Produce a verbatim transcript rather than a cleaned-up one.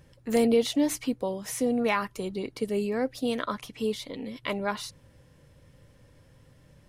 The indigenous people soon reacted to the European occupation and rushed